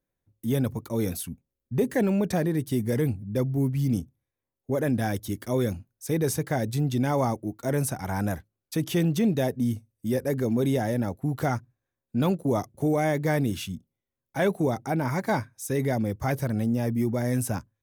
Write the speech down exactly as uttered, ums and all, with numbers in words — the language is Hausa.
ya nufi ƙauyensu. Dukkanin mutane da ke garin dabbobi ne, waɗanda ke ƙauyen sai da suka jinjina wa ƙoƙarinsa a ranar. Cikin jin daɗi ya ɗaga murya yana kuka, nan kuwa kowa ya gane shi. Ai kuwa ana haka sai ga mai fatar nan ya biyo bayansa